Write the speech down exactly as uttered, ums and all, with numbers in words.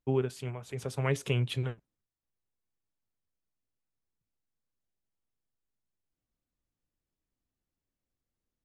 dura, assim, uma sensação mais quente, né?